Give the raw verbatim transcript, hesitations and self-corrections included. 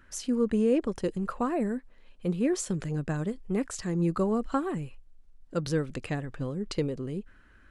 So you will be able to inquire and hear something about it next time you go up high," observed the caterpillar timidly.